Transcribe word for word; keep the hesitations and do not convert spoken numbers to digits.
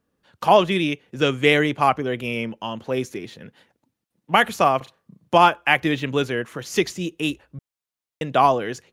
Call of Duty is a very popular game on PlayStation. Microsoft bought Activision Blizzard for sixty-eight billion dollars